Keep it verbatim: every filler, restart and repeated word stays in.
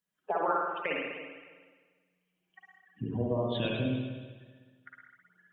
That works. Thanks. Hold on a second.